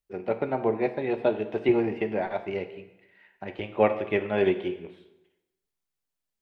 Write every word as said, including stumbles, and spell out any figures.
te antoja una hamburguesa, yo, yo te sigo diciendo, ah, sí, aquí, aquí en corto quiero una de vikingos.